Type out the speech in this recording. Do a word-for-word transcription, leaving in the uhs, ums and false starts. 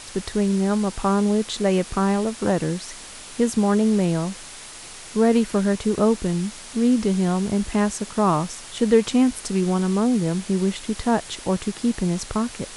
between them, upon which lay a pile of letters, his morning mail, ready for her to open, read to him, and pass across, should there chance to be one among them he wished to touch or to keep in his pocket.